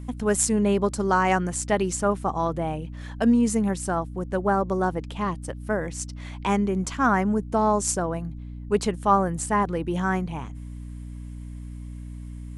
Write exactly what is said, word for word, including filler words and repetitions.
Beth was soon able to lie on the study sofa all day, amusing herself with the well-beloved cats at first, and in time with dolls sewing, which had fallen sadly behindhand.